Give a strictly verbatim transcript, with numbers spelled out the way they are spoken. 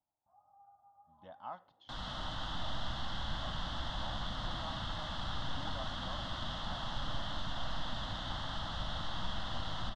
Der arktische oder